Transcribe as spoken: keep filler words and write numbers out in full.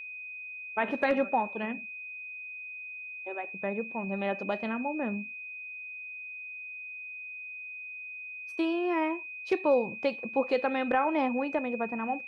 Vai que perde o ponto, né? É, vai que perde o ponto. É melhor tu bater na mão mesmo. Sim, é. Tipo, tem- porque também o Brownie é ruim também de bater na mão,